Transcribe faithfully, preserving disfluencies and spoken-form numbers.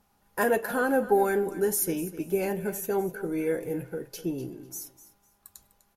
Ancona-born Lissy began her film career in her teens.